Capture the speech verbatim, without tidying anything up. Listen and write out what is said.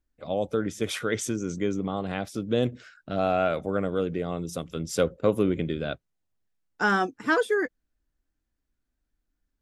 all thirty-six races as good as the mile and a half has been, uh, we're going to really be on to something. So hopefully we can do that. Um, how's your